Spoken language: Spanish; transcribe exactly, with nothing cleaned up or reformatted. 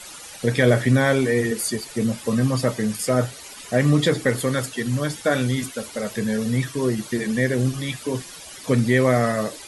porque a la final, eh, si es que nos ponemos a pensar, hay muchas personas que no están listas para tener un hijo y tener un hijo conlleva